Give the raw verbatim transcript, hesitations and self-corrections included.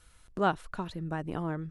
Bluff caught him by the arm.